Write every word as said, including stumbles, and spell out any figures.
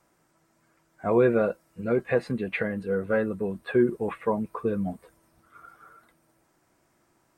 However, no passenger trains are available to or from Clermont.